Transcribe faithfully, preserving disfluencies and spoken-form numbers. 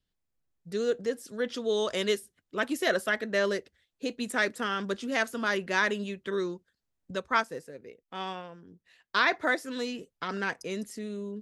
do this ritual, and it's like you said, a psychedelic hippie type time, but you have somebody guiding you through the process of it. Um, I personally, I'm not into